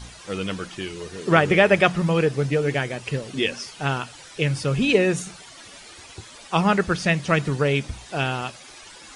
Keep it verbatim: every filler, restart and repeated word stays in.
or the number two. Or, right, the guy that got promoted when the other guy got killed. Yes. Uh, and so he is one hundred percent trying to rape uh,